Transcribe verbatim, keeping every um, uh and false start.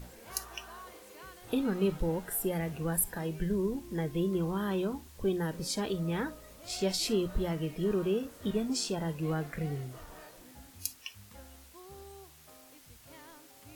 Ino ni box ya rangi wa sky blue na thiini wayo kwina mbica inya cia shape ya githiururi iria ni cia rangi wa green.